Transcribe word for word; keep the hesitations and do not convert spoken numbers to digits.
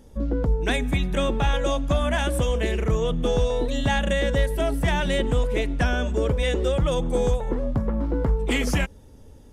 No hay filtro para los corazones rotos. Las redes sociales nos están volviendo locos.